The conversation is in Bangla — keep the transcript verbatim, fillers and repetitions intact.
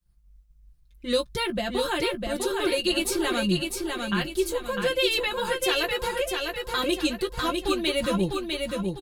লোকটার ব্যবহারে প্রচন্ড রেগে গেছিলাম আমি গেছিলাম আর কিছুক্ষণ যদি এই ব্যবহার চালাতে থাকে চালাতে থাকে আমি কিন্তু থাপ্পড় মেরে দেব মেরে দেব